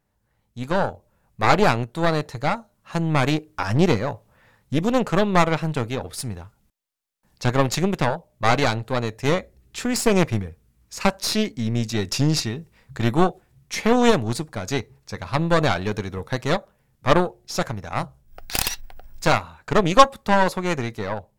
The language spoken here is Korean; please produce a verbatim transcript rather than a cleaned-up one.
이거 마리 앙뚜아네트가 한 말이 아니래요. 이분은 그런 말을 한 적이 없습니다. 자, 그럼 지금부터 마리 앙뚜아네트의 출생의 비밀, 사치 이미지의 진실, 그리고 최후의 모습까지 제가 한 번에 알려드리도록 할게요. 바로 시작합니다. 자, 그럼 이것부터 소개해 드릴게요.